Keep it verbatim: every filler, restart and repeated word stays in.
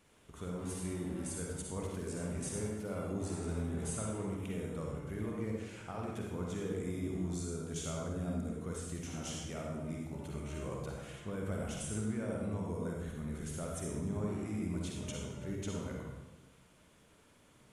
i sveta sporta i zemlje sveta uz zanimljive sagovornike, dobre priloge, ali takođe i uz dešavanja koje se tiču našeg javnog i kulturnog života. Lepa je naša Srbija, mnogo lepih manifestacija u njoj i imat ćemo čemu pričamo, rekao.